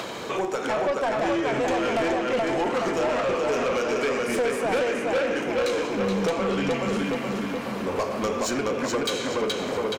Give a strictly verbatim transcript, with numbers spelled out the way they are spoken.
Je n'ai pas plus